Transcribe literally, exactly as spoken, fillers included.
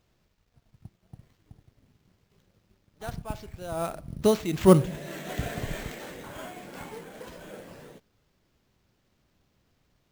Just pass it, uh, those in front.